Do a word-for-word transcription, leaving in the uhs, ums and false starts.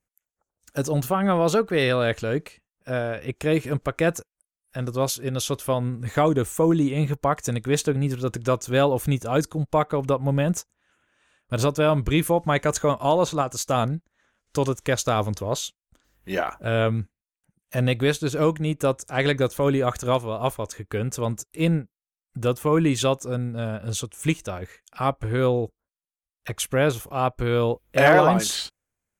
het ontvangen was ook weer heel erg leuk. Uh, ik kreeg een pakket en dat was in een soort van gouden folie ingepakt. En ik wist ook niet of dat ik dat wel of niet uit kon pakken op dat moment. Maar er zat wel een brief op, maar ik had gewoon alles laten staan tot het kerstavond was. Ja. Um, en ik wist dus ook niet dat eigenlijk dat folie achteraf wel af had gekund. Want in dat folie zat een, uh, een soort vliegtuig. Apenheul Express of Apenheul Airlines. Airlines.